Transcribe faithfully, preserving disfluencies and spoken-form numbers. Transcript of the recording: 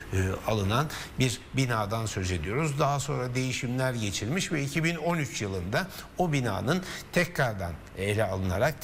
alınan bir binadan söz ediyoruz. Daha sonra değişimler geçirmiş ve iki bin on üç yılında o binanın tekrardan ele alınarak